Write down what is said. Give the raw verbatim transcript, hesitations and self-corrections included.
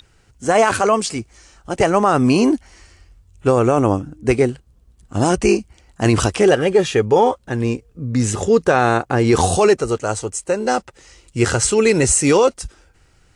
זה היה החלום שלי. אמרתי, אני לא מאמין. לא, לא, לא, דגל. אמרתי, אני מחכה לרגע שבו אני, בזכות ה- היכולת הזאת לעשות סטנדאפ, יחסו לי נסיעות